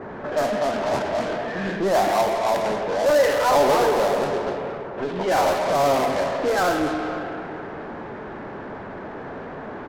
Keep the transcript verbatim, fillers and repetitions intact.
Yeah, I'll, I'll take that. Wait, I'll, oh, look at that. Yeah, uh, yeah.